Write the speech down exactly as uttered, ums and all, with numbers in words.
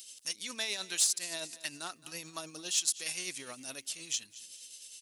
that you may understand and not blame my malicious behavior on that occasion.